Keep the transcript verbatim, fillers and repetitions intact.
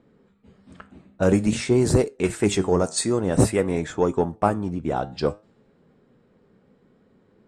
Ridiscese e fece colazione assieme ai suoi compagni di viaggio.